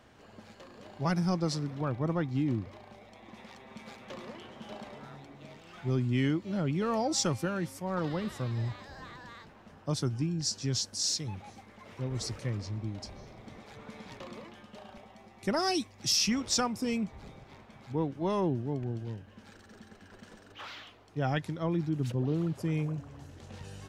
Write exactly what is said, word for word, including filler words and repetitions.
Why the hell doesn't it work? What about you? Will you? No, you're also very far away from me. Also, these just sink. That was the case, indeed. Can I shoot something? Whoa, whoa, whoa, whoa, whoa. Yeah, I can only do the balloon thing.